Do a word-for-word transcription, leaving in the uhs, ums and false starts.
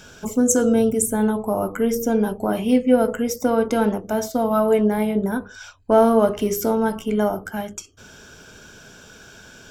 mafunzo mengi sana kwa Wakristo, na kwa hivyo Wakristo wote wanapaswa wawe nayo na wawe wakisoma kila wakati.